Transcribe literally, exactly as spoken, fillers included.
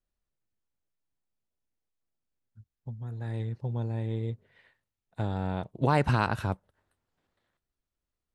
พวงมาลัยพวงมาลัยเอ่อไหว้พระครับ